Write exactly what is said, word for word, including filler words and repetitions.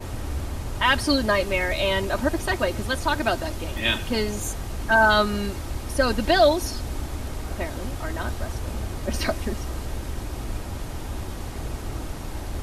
absolute nightmare, and a perfect segue, because let's talk about that game. Yeah. Because, um, so the Bills, apparently, are not wrestling their starters.